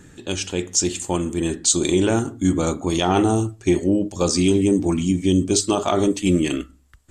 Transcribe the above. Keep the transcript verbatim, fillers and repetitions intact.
erstreckt sich von Venezuela über Guyana, Peru, Brasilien, Bolivien bis nach Argentinien.